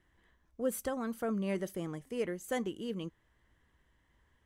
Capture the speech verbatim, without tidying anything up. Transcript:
was stolen from near the family theater Sunday evening.